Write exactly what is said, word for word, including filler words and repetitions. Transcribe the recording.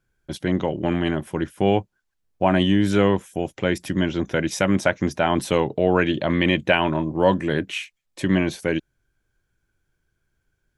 Spain got one minute forty-four. Juan Ayuso, fourth place, two minutes and thirty-seven seconds down. So already a minute down on Roglic, two minutes thirty.